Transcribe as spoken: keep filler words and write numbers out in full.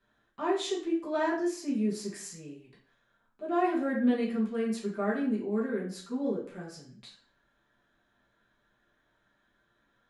I should be glad to see you succeed, but I have heard many complaints regarding the order in school at present.